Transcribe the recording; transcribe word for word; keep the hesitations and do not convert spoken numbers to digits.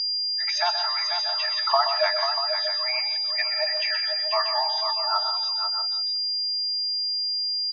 Accessories such as contacts, screens, and miniatures are also enough.